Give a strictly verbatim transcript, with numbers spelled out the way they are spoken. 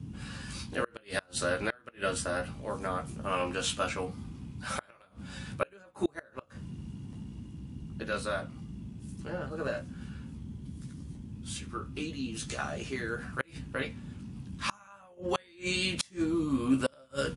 Everybody has that, and everybody does that, or not. I'm just special. I don't know. But I do have cool hair. Look. It does that. Yeah, look at that. Super eighties guy here. Ready? Ready? Highway to the